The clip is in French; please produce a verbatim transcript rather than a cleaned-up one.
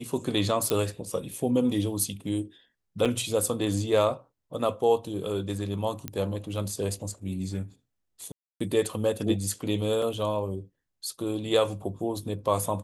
Il faut que les gens se responsabilisent. Il faut même déjà aussi que dans l'utilisation des I A, on apporte euh, des éléments qui permettent aux gens de se responsabiliser. Il faut peut-être mettre des disclaimers, genre euh, ce que l'I A vous propose n'est pas cent